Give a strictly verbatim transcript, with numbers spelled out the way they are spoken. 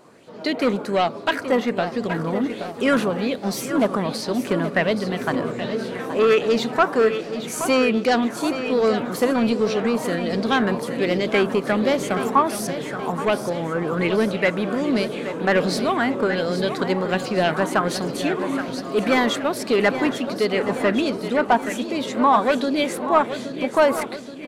Deux territoires partagés par le plus grand nombre, et aujourd'hui on signe la convention qui nous permet de mettre en œuvre. Et, et je crois que c'est une garantie pour... Vous savez, on dit qu'aujourd'hui c'est un drame un petit peu, la natalité est en baisse en France, on voit qu'on est loin du baby-boom, mais malheureusement hein, que notre démographie va, va s'en ressentir. Eh bien je pense que la politique de, aux familles doit participer justement à redonner espoir. Pourquoi est-ce que